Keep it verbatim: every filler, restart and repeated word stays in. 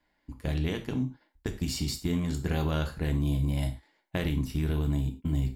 коллегам, так и системе здравоохранения, ориентированной на